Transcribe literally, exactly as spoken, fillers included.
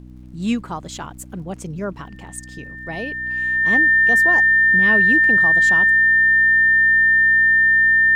You call the shots on what's in your podcast queue, right? And guess what? Now you can call the shots